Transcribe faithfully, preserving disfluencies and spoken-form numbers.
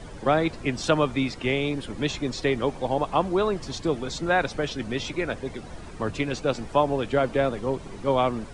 right, in some of these games with Michigan State and Oklahoma. I'm willing to still listen to that, especially Michigan. I think if Martinez doesn't fumble, they drive down, they go, they go out and